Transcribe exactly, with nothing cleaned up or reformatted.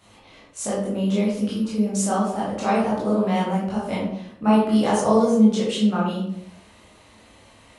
said the Major, thinking to himself that a dried-up little man like Puffin might be as old as an Egyptian mummy.